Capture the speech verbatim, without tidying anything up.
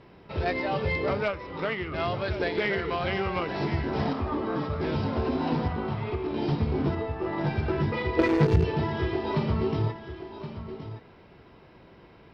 That's Elvis, bro. No, no, thank you. Elvis, thank, thank you very much. Thank you very much.